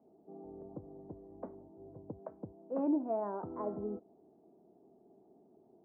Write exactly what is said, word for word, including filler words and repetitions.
Inhale as we